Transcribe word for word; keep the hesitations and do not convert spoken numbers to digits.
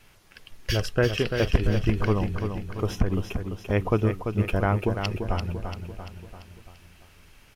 La specie è presente in Colombia, Costa Rica, Ecuador, Nicaragua e Panama.